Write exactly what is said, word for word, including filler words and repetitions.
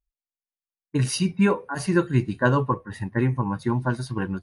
El sitio ha sido criticado por presentar información falsa sobre noticias.